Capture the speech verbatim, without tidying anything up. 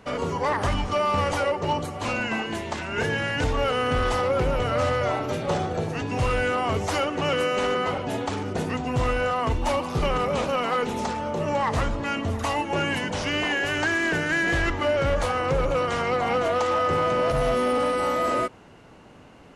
راح الغالي ابو الطيبه بدوى يا زمان بدوى يا بخت واحد منكم يجيبه.